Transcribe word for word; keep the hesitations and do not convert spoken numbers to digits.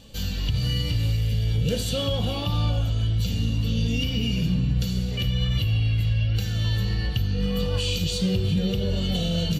It's so hard to believe she's so pure.